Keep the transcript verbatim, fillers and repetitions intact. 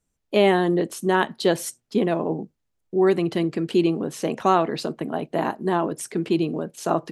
And it's not just, you know, Worthington competing with Saint Cloud or something like that. Now it's competing with South